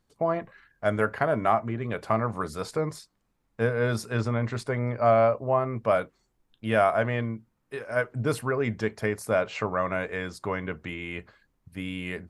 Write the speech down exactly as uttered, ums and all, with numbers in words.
point, and they're kind of not meeting a ton of resistance is is an interesting uh, one. But yeah, I mean, it, uh, this really dictates that Sharona is going to be the